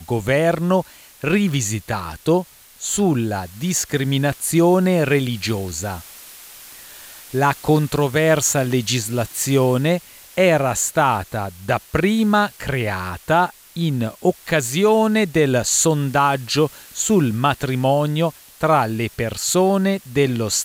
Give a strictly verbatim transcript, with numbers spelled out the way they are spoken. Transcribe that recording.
governo rivisitato sulla discriminazione religiosa. La controversa legislazione era stata dapprima creata in occasione del sondaggio sul matrimonio tra le persone dello